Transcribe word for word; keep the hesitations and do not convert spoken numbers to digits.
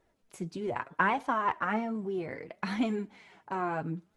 to do that. I thought I am weird. I'm, um,